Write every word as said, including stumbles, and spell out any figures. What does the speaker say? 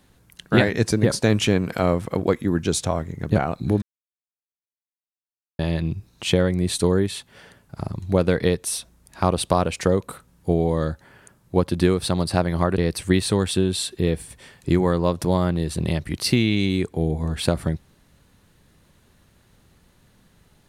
right? Yeah. It's an yep. extension of, of what you were just talking about. Yep. We'll and sharing these stories, um, whether it's how to spot a stroke or what to do if someone's having a heart attack. It's resources if you or a loved one is an amputee or suffering